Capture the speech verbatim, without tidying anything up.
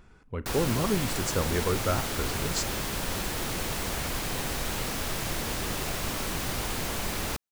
My poor mother used to tell me about that business.